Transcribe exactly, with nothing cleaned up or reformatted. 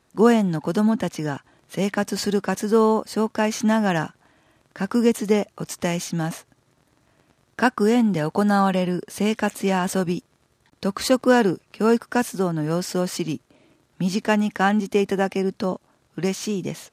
ごえんの子どもたちが生活する活動を紹介しながら、隔月でお伝えします。各園で行われる生活や遊び、特色ある教育活動の様子を知り、身近に感じていただけると嬉しいです。